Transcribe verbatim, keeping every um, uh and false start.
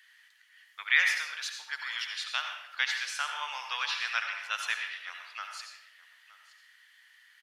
Мы приветствуем Республику Южный Судан в качестве самого молодого члена Организации Объединенных Наций.